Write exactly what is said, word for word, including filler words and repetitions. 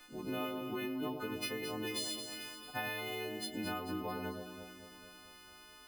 No, we're not gonna stay on this. And now we wanna